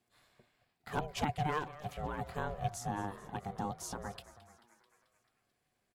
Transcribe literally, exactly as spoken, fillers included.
Come check it out if you want to come. It's uh, like adult summer